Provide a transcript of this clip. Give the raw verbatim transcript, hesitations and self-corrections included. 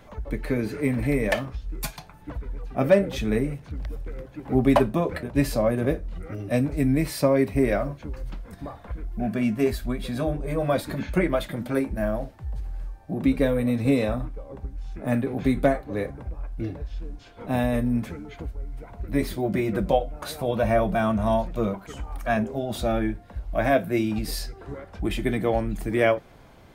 because in here eventually will be the book, this side of it, mm. and in this side here will be this, which is all, almost com pretty much complete now, will be going in here, and it will be backlit, mm. and this will be the box for the Hellbound Heart book. And also I have these which are going to go on to the out